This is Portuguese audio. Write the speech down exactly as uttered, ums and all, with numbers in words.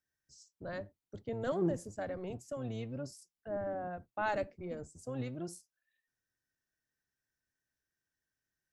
né? Porque não necessariamente são livros uh, para crianças, são livros